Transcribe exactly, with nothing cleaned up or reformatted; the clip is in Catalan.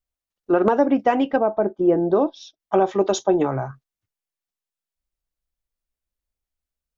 L'Armada britànica va partir en dos a la flota espanyola.